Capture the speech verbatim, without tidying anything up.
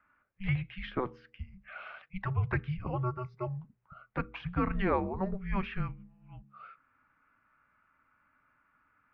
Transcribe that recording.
Wilki Szocki. I to był taki, ona nas tam tak przygarniało, no mówiło się